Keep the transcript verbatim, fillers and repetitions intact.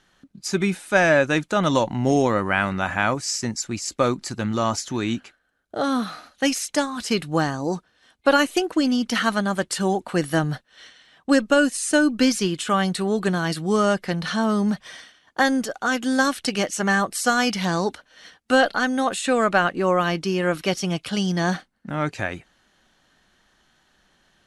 To be fair, they've done a lot more around the house since we spoke to them last week. Oh, they started well, but I think we need to have another talk with them. We're both so busy trying to organise work and home, and I'd love to get some outside help, but I'm not sure about your idea of getting a cleaner. OK.